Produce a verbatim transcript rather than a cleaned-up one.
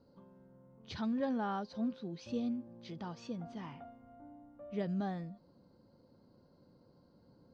承认了从祖先直到现在，人们